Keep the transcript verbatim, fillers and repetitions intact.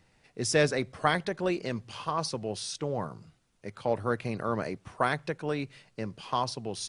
It says a practically impossible storm. It called Hurricane Irma a practically impossible storm.